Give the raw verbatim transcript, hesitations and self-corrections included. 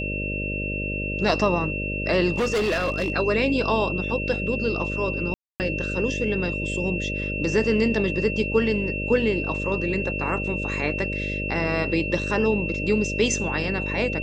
لأ طبعًا، الجزء الأو الأولاني آه، نحط حدود للأفراد إن هُم ما يتدخّلوش في اللي ما يخصّهمش، بالذات إن أنت مش بتدّي كل الن كل الأفراد اللي أنت بتعرفهم في حياتك آآ بيتدخّلوا بتدّيهم space معيّنة في حياتك.